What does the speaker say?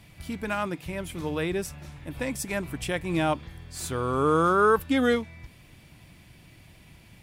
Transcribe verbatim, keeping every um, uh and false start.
Keep an eye on the cams for the latest, and thanks again for checking out Surf Guru.